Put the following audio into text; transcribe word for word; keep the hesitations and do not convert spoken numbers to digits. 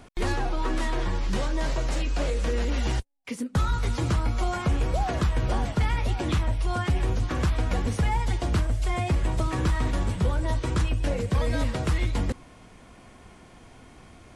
Cause I'm all that you want, boy. All that you can have, boy. Got me spread like a buffet. Bon appetit, bon appetit, baby.